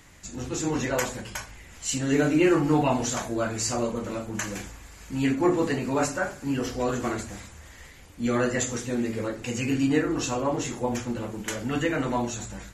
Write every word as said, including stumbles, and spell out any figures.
Nosotros hemos llegado hasta aquí. Si no llega el dinero, no vamos a jugar el sábado contra la Cultural. Ni el cuerpo técnico va a estar, ni los jugadores van a estar. Y ahora ya es cuestión de que, que llegue el dinero, nos salvamos y jugamos contra la Cultural. No llega, no vamos a estar.